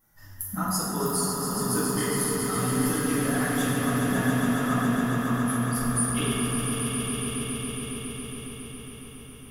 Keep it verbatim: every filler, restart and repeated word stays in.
Now suppose this is a user gives the action A.